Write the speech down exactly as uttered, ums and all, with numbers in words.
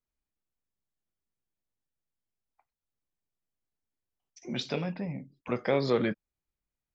Mas também tem, por acaso, olha,